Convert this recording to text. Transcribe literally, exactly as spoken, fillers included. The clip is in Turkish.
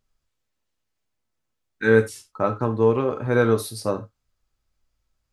Evet kankam doğru. Helal olsun sana.